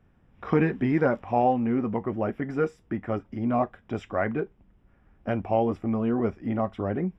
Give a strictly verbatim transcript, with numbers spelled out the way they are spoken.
Could it be that Paul knew the Book of Life exists because Enoch described it, and Paul is familiar with Enoch's writing?